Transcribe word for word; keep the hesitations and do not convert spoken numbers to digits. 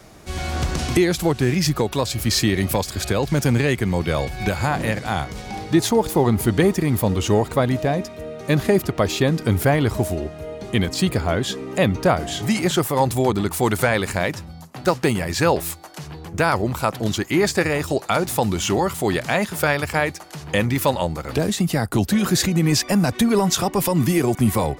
Eerst wordt de risicoclassificering vastgesteld met een rekenmodel, de H R A. Dit zorgt voor een verbetering van de zorgkwaliteit en geeft de patiënt een veilig gevoel. In het ziekenhuis en thuis. Wie is er verantwoordelijk voor de veiligheid? Dat ben jij zelf. Daarom gaat onze eerste regel uit van de zorg voor je eigen veiligheid en die van anderen. Duizend jaar cultuurgeschiedenis en natuurlandschappen van wereldniveau.